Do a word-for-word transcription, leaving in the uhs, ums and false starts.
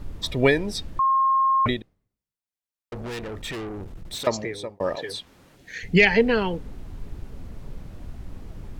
wins, need a win or two some, somewhere else. Too. Yeah, I know.